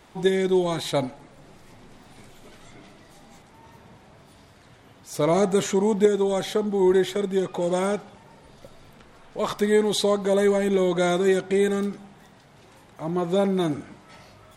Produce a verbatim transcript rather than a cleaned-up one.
deedu waa shan salaada shuruuddeedu waa shan buu yihi shardiga koobaad waktigii inuu soo galay waa in la ogaado yaqiinan ama dannan